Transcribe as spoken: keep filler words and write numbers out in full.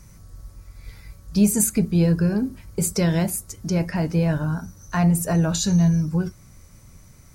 Dieses Gebirge ist der Rest der Caldera, eines erloschenen Vulkans.